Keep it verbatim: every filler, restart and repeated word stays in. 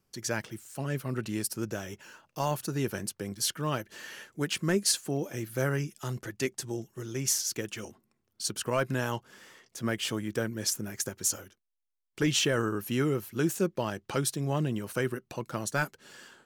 exactly five hundred years to the day after the events being described, which makes for a very unpredictable release schedule. Subscribe now to make sure you don't miss the next episode. Please share a review of Luther by posting one in your favourite podcast app.